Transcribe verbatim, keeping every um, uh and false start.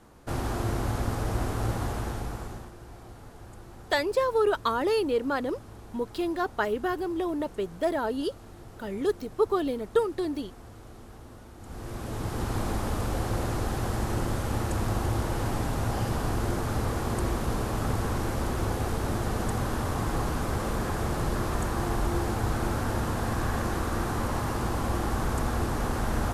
తంజావూరు ఆలయ నిర్మాణం, ముఖ్యంగా పైభాగంలో ఉన్న పెద్ద రాయి, కళ్ళు తిప్పుకోలేనట్టు ఉంటుంది.